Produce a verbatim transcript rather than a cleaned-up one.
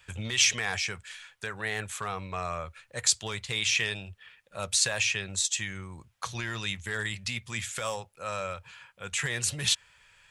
mishmash of that ran from uh, exploitation obsessions to clearly very deeply felt uh, a transmission.